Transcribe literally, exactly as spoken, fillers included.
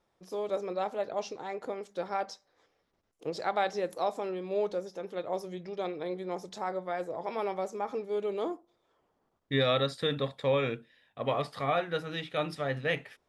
so, dass man da vielleicht auch schon Einkünfte hat. Und ich arbeite jetzt auch von Remote, dass ich dann vielleicht auch so wie du dann irgendwie noch so tageweise auch immer noch was machen würde, ne? Ja, das tönt doch toll. Aber Australien, das ist natürlich ganz weit weg.